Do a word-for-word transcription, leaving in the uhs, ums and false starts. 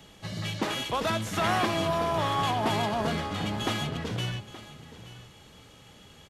For that someone